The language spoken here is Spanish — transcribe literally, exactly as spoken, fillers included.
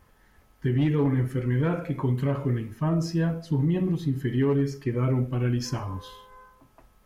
Debido a una enfermedad que contrajo en la infancia, sus miembros inferiores quedaron paralizados.